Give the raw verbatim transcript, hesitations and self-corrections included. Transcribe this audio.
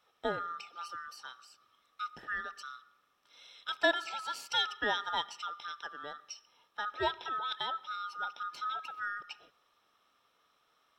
old resources, purity. If there is resisted beyond the external government, then P M K Y M Ps will continue to vote